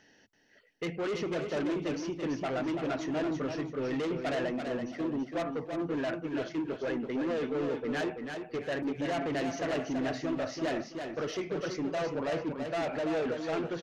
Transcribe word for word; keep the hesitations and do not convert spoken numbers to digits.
Es por ello que actualmente existe en el Parlamento Nacional un proyecto de ley para la introducción de un cuarto punto en el artículo ciento cuarenta y nueve del Código Penal que permitirá penalizar la discriminación racial, proyecto presentado por la exdiputada Claudia de los Santos